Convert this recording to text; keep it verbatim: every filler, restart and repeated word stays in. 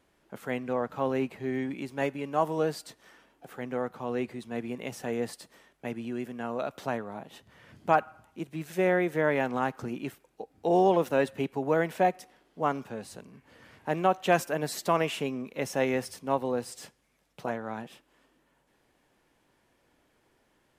a friend or a colleague who is maybe a novelist, a friend or a colleague who's maybe an essayist, maybe you even know a playwright. But it'd be very, very unlikely if all of those people were in fact one person, and not just an astonishing essayist, novelist, playwright.